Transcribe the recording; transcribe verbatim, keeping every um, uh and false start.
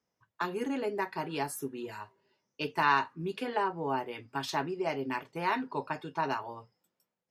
Agirre Lehendakaria zubia eta Mikel Laboaren pasabidearen artean kokatuta dago.